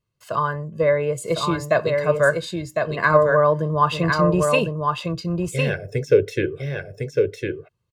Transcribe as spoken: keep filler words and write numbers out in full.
on various issues on that we cover issues that we in cover our world in Washington, D C. In Washington, D C. Yeah, I think so too. Yeah, I think so too.